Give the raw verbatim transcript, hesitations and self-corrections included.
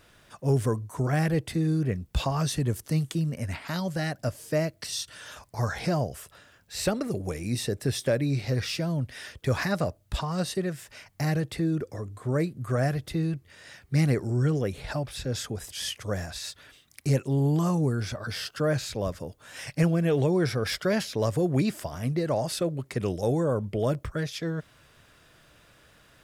over gratitude and positive thinking and how that affects our health. Some of the ways that the study has shown to have a positive attitude or great gratitude, man, it really helps us with stress. It lowers our stress level. And when it lowers our stress level, we find it also could lower our blood pressure.